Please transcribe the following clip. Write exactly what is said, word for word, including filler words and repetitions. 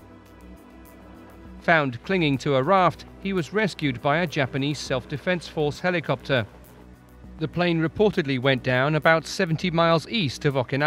Found clinging to a raft, he was rescued by a Japanese self-defense force helicopter. The plane reportedly went down about seventy miles east of Okinawa.